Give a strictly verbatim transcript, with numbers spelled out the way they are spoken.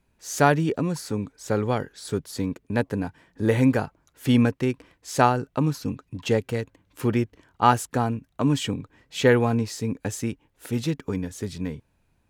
ꯁꯥꯔꯤ ꯑꯃꯁꯨꯡ ꯁꯜꯋꯥꯔ ꯁꯨꯠꯁꯤꯡ ꯅꯠꯇꯅ ꯂꯦꯍꯦꯡꯒꯥ, ꯐꯤ ꯃꯇꯦꯛ, ꯁꯥꯜ ꯑꯃꯁꯨꯡ ꯖꯦꯀꯦꯠ, ꯐꯨꯔꯤꯠ, ꯑꯆꯀꯟ ꯑꯃꯁꯨꯡ ꯁꯦꯔꯋꯥꯅꯤꯁꯤꯡ ꯑꯁꯤ ꯐꯤꯖꯦꯠ ꯑꯣꯏꯅ ꯁꯤꯖꯤꯟꯅꯩ꯫